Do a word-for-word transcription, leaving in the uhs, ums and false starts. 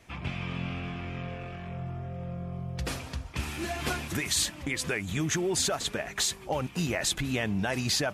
This is The Usual Suspects on E S P N ninety-seven.